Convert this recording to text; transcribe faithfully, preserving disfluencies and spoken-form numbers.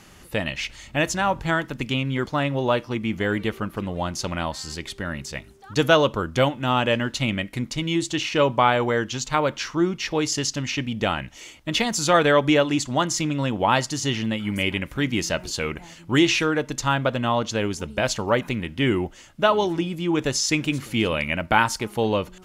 finish, and it's now apparent that the game you're playing will likely be very different from the one someone else is experiencing. Developer Don't Nod Entertainment continues to show BioWare just how a true choice system should be done, and chances are there will be at least one seemingly wise decision that you made in a previous episode, reassured at the time by the knowledge that it was the best or right thing to do, that will leave you with a sinking feeling and a basket full of